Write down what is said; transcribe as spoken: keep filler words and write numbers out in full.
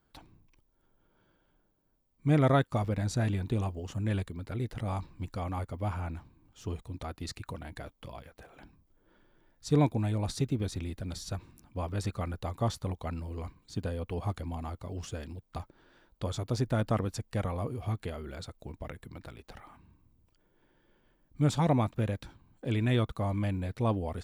Meillä Raikkaanveden säiliön tilavuus on neljäkymmentä litraa, mikä on aika vähän suihkun tai tiskikoneen käyttöä ajatellen. Silloin kun ei olla sitivesiliitännässä, vaan vesi kannetaan kastelukannuilla, sitä joutuu hakemaan aika usein, mutta toisaalta sitä ei tarvitse kerralla hakea yleensä kuin parikymmentä litraa. Myös harmaat vedet, eli ne, jotka on menneet